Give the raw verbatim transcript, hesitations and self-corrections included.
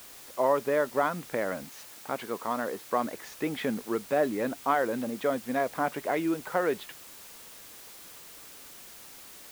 or their grandparents. Patrick O'Connor is from Extinction Rebellion, Ireland, and he joins me now. Patrick, are you encouraged?